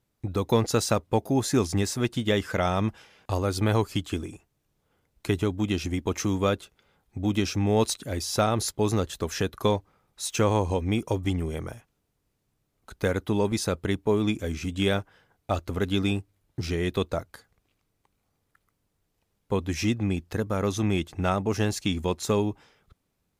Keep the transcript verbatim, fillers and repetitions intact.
Dokonca sa pokúsil znesvetiť aj chrám, ale sme ho chytili. Keď ho budeš vypočúvať, budeš môcť aj sám spoznať to všetko, z čoho ho my obviňujeme. K Tertulovi sa pripojili aj Židia a tvrdili, že je to tak. Pod Židmi treba rozumieť náboženských vodcov,